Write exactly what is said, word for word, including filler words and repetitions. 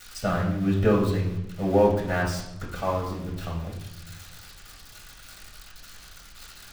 son, who was dozing, awoke and asked the cause of the tumult.